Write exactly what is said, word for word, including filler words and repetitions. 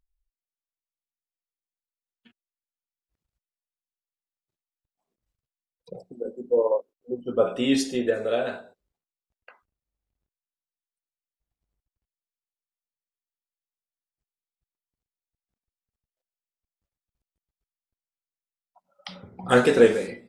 Tipo Lucio Battisti, De André. Anche tra i veri.